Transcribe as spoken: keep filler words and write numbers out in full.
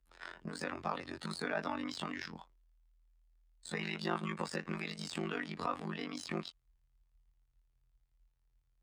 Nous allons parler de tout cela dans l'émission du jour. Soyez les bienvenus pour cette nouvelle édition de Libre à vous, l'émission qui